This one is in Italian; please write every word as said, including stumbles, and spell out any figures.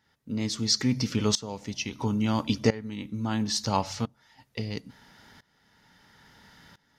Nei suoi scritti filosofici coniò i termini "mind stuff" e